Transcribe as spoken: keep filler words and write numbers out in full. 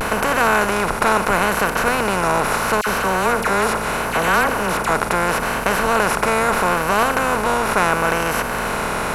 particularly comprehensive training of social workers and art instructors, as well as care for vulnerable families.